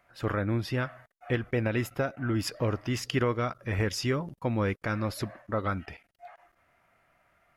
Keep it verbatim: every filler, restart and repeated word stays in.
su renuncia, el penalista Luis Ortiz Quiroga ejerció como decano subrogante.